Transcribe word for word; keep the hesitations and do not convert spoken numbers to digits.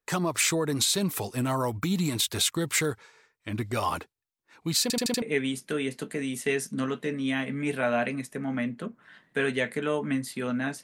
come up short and sinful in our obedience to Scripture and to God. We simply... He visto, y esto que dices no lo tenía en mi radar en este momento, pero ya que lo mencionas,